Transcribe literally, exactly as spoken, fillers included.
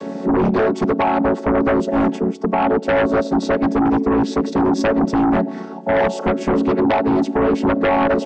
We go to the Bible for those answers. The Bible tells us in Second Timothy three, sixteen and seventeen that all Scripture is given by the inspiration of God as